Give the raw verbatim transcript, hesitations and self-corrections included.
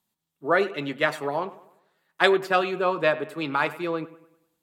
right and you guess wrong. I would tell you, though, that between my feeling